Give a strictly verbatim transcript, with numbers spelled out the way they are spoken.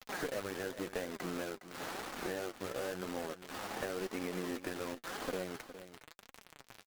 Kami healthy tank milk. We have animals. Everything you need to know. Rank.